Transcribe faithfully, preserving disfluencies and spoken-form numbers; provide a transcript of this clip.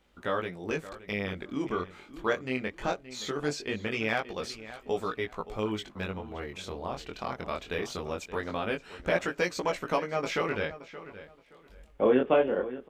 regarding Lyft and Uber threatening to cut service in Minneapolis over a proposed minimum wage. So lots to talk about today, so let's bring them on in. Patrick, thanks so much for coming on the show today. Always a pleasure.